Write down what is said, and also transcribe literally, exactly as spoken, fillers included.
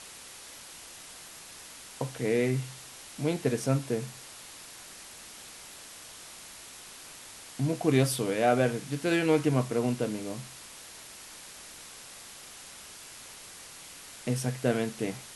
Ok, muy interesante, muy curioso, eh. A ver, yo te doy una última pregunta, amigo. Exactamente.